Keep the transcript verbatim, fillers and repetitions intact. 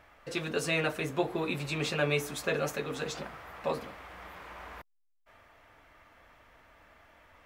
wydarzenie na Facebooku i widzimy się na miejscu czternastego września. Pozdro.